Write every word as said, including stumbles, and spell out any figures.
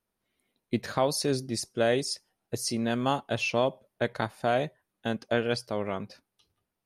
It houses displays, a cinema, a shop, a cafe, and a restaurant.